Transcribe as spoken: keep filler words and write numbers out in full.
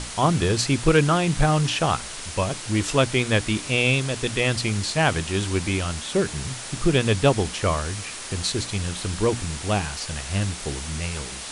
On this he put a nine-pound shot, but reflecting that the aim at the dancing savages would be uncertain, he put in a double charge, consisting of some broken glass and a handful of nails.